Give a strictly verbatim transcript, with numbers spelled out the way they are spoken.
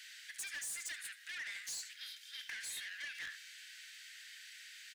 这个市政府不能随意一个所谓的